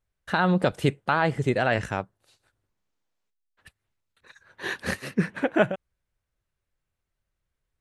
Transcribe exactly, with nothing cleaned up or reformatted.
ข้ามกับทิศใต้คือทิศอะไรครับ